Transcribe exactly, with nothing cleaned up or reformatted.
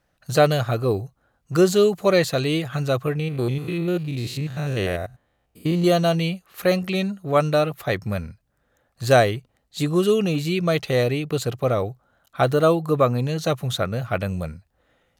जानो हागौ गोजौ फरायसालि हानजाफोरनि बयनिख्रुयबो गिदिरसिन हानजाया इन्डियानानि फ्रेंकलिन वंडार फाइभमोन, जाय जिगुजौ नैजि मायथाइयारि बोसोरफोराव हादोराव गोबाङैनो जाफुंसारनो हादोंमोन।